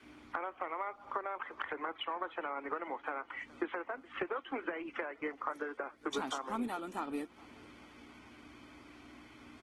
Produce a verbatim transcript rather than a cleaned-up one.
من سلام عرض کنم خدمت شما و شنوندگان محترم. بصراحت صداتون ضعیفه، اگه امکان داره دست بفرمایید. همین الان تقویت.